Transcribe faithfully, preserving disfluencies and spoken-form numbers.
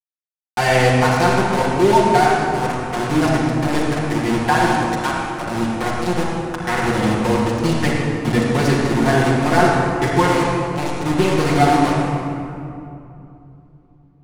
Eh, pasando por Boca, una experimental, administrativo, a cargo del autor I P E y después el Tribunal Electoral, que fueron construyendo, digamos,